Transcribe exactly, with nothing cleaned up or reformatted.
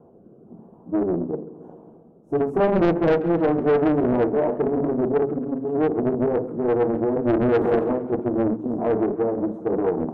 Birinde. seksen beşinci benzerin yıllarda akademide dört yüz yılda edebiyat öğrencileri yeni yazardan katılım için adeta bir soru olmuş.